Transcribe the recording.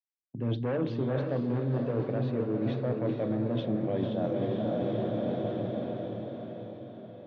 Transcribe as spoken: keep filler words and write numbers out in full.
Des del s'hi va establir una teocràcia budista fortament descentralitzada.